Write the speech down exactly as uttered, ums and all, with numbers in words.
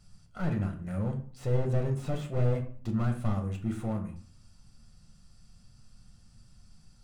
I do not know, save that in such way did my fathers before me.